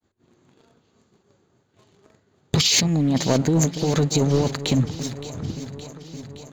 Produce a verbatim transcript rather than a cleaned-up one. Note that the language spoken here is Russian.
почему нет воды в городе воткин?